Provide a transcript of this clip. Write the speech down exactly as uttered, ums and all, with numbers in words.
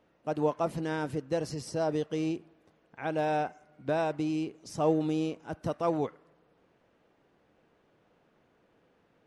قد وقفنا في الدرس السابق على باب صوم التطوع،